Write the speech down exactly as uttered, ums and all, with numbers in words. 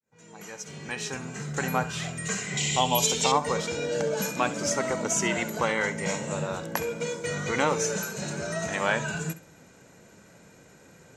I guess mission pretty much almost accomplished. Might just hook up a C D player again, but uh, who knows? Anyway.